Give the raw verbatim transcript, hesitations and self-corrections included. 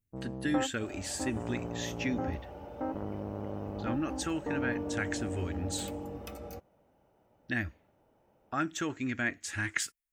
To do so is simply stupid. So I'm not talking about tax avoidance. Now, I'm talking about tax